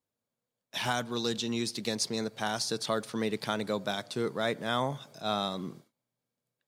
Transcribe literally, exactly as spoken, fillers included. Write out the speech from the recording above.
had religion used against me in the past. It's hard for me to kind of go back to it right now. Um,